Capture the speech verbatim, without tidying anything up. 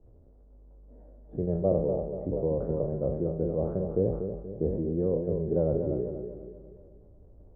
Sin embargo, y por recomendación de su agente, decidió emigrar a Chile.